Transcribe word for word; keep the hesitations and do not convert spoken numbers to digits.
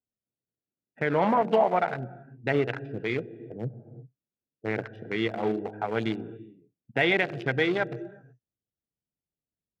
حلو، هو الموضوع عبارة عن دايرة خشبية تمام، دايرة خشبية أو حوالي دايرة خشبية بس